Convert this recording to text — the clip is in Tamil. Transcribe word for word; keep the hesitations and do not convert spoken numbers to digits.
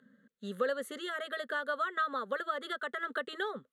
இவ்வளவு சிறிய அறைகளுக்காகவா நாம் அவ்வளவு அதிக கட்டணம் கட்டினோம்?